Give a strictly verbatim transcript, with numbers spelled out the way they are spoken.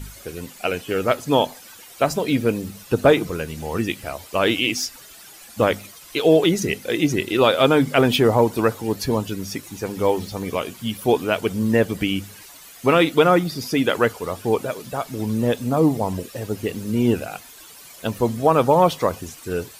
than Alan Shearer. That's not that's not even debatable anymore, is it, Cal? Like it's like, or is it? Is it like I know Alan Shearer holds the record, two hundred sixty-seven goals or something. Like you thought that, that would never be. When I when I used to see that record, I thought that that will ne- no one will ever get near that. And for one of our strikers to